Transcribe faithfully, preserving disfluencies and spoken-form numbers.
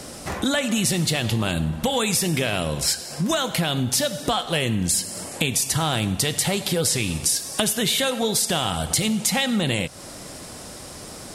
Ladies and gentlemen, boys and girls, welcome to Butlins. It's time to take your seats as the show will start in ten minutes.